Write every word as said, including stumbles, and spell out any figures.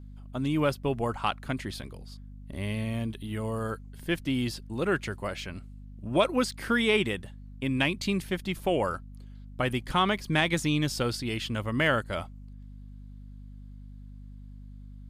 on the U S Billboard Hot Country Singles. And your fifties literature question. What was created in nineteen fifty-four by the Comics Magazine Association of America?